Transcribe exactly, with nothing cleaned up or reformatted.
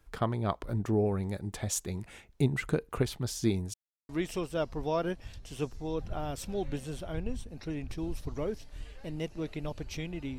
coming up and drawing and testing intricate Christmas scenes. Resources are provided to support uh, small business owners, including tools for growth and networking opportunities.